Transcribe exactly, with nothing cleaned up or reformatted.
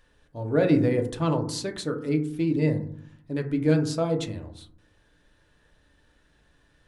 Already they have tunneled six or eight feet in and have begun side channels.